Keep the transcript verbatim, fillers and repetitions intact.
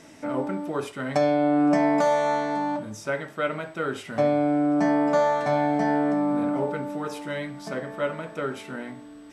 Open fourth string, then second fret of my third string, then open fourth string, second fret of my third string,